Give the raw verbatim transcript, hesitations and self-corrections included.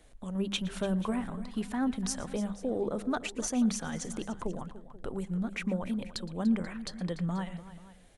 On reaching firm ground, he found himself in a hall of much the same size as the upper one, but with much more in it to wonder at and admire.